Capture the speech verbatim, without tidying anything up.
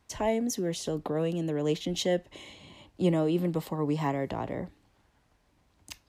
times. We were still growing in the relationship, you know, even before we had our daughter.